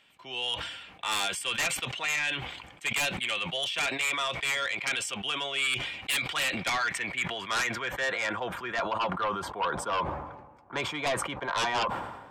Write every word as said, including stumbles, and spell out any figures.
Cool. Uh, so that's the plan, to get, you know, the Bullshot name out there and kind of subliminally implant darts in people's minds with it, and hopefully that will help grow the sport. So make sure you guys keep an eye out